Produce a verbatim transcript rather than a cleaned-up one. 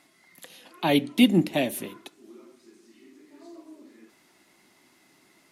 I didn't have it.